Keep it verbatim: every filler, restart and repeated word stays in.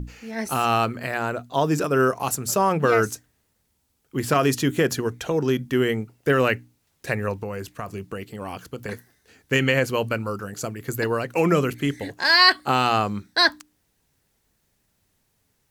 Yes. Um, and all these other awesome songbirds. Yes. We saw these two kids who were totally doing, they were like ten-year-old boys probably breaking rocks, but they they may as well have been murdering somebody because they were like, oh, no, there's people. um,